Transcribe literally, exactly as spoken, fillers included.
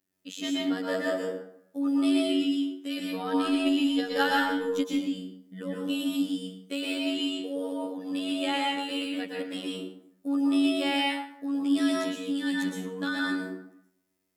किशन बदल उन्ने दी ते पौने दी जगह पुजदी लोकें गी तेरी ओह् उन्ने गै पेड़ कट्टने उन्ने गै उंदियां जेह्ड़ियां जरूरतां न